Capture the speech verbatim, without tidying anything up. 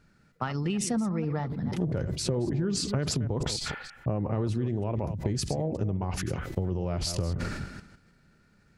By Lisa Marie Redmond. Okay, so here's, I have some books. Um, I was reading a lot about baseball and the mafia over the last uh,